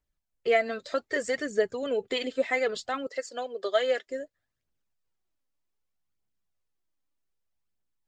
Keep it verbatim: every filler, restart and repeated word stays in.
يعني لما بتحط زيت الزيتون وبتقلي فيه حاجة مش طعمه تحس ان هو متغير كده؟